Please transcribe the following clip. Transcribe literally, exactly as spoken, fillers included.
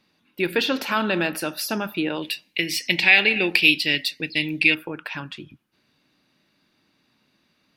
The official town limits of Summerfield is entirely located within Guilford County.